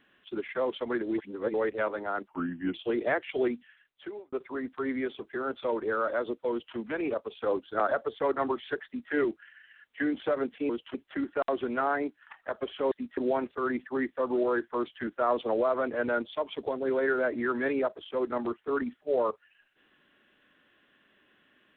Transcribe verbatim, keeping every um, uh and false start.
to the show, somebody that we've enjoyed having on previously. Actually, two of the three previous appearances era, as opposed to many episodes. Uh, episode number sixty-two, June seventeenth, was two thousand nine. Episode one thirty-three, February first, two thousand eleven. And then subsequently later that year, mini episode number thirty-four,